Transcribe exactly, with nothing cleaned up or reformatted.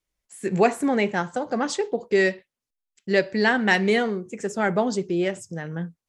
voici mon intention. Comment je fais pour que le plan m'amène, tu sais, que ce soit un bon G P S finalement?